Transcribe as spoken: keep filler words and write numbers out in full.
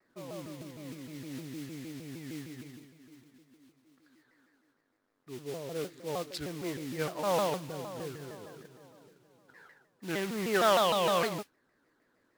دوباره فاطمه یه آمده نمیاد